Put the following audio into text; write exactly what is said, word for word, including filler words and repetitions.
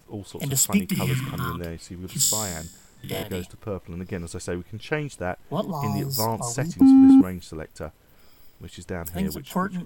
all sorts of funny colours coming in there. So we've got cyan, there it goes to purple. And again, as I say, we can change that in the advanced settings for this range selector, which is down here, which, which